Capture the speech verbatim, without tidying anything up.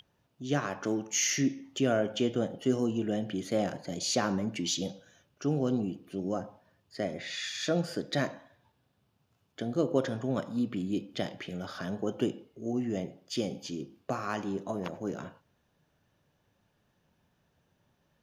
亚洲区第二阶段最后一轮比赛啊，在厦门举行。中国女足啊，在生死战整个过程中啊，一比一战平了韩国队，无缘晋级巴黎奥运会啊。